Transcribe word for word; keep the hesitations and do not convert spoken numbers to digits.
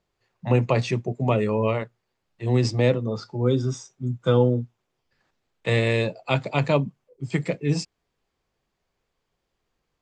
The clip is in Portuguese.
uma empatia um pouco maior, e um esmero nas coisas. Então, é, a- acaba, fica, eles